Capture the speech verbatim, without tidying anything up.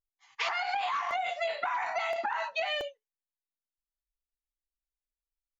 Hey, I see birthday pumpkins!